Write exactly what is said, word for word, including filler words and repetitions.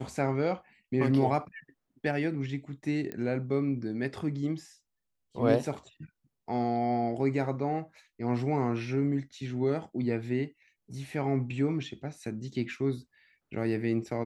serveur, mais je me Ok. rappelle une période où j'écoutais l'album de Maître Gims qui venait de Ouais. sortir en regardant et en jouant à un jeu multijoueur où il y avait différents biomes. Je sais pas si ça te dit quelque chose. Genre, il y avait une sorte